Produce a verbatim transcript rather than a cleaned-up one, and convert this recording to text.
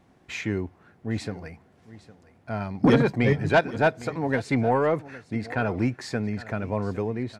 issue recently. Recently. Um, what yeah. does this mean? Is that is that something we're going to see more of? These kind of leaks and these kind of vulnerabilities?